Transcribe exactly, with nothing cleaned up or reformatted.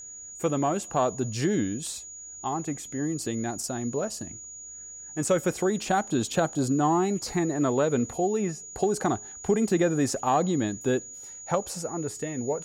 for the most part, the Jews aren't experiencing that same blessing. And so for three chapters, chapters nine, ten, and eleven, Paul is, Paul is kind of putting together this argument that helps us understand what